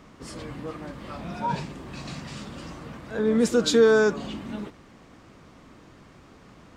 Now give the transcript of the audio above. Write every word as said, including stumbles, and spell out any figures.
Еми, мисля, че